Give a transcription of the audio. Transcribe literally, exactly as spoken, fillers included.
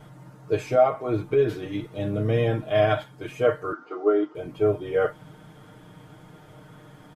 The shop was busy, and the man asked the shepherd to wait until the afternoon.